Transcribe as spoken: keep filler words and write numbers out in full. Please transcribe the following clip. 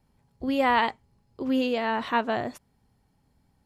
we uh, we uh, have a